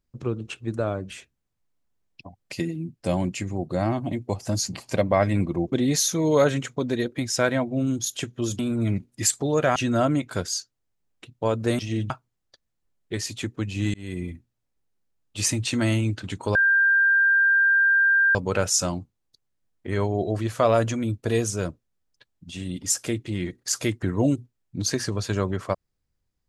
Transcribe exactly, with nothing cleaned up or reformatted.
produtividade. Ok, então divulgar a importância do trabalho em grupo. Por isso, a gente poderia pensar em alguns tipos de explorar dinâmicas que podem de esse tipo de, de sentimento, de colaboração. Eu ouvi falar de uma empresa de escape, escape room, não sei se você já ouviu falar.